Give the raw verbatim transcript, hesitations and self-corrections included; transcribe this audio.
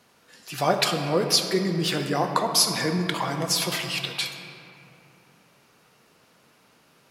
Die weiteren Neuzugänge Michael Jakobs und Helmut Reiners verpflichtet.